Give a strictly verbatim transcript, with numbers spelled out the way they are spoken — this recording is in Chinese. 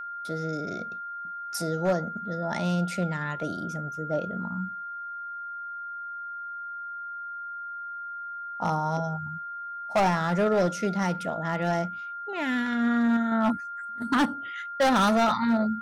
就是质问，就是说，哎，去哪里什么之类的吗？哦，会啊，就如果去太久，它就会喵，就好像说，嗯。